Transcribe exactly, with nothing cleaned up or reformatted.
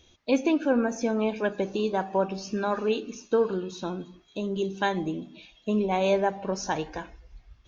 Esta información es repetida por Snorri Sturluson en Gylfaginning, en la Edda prosaica.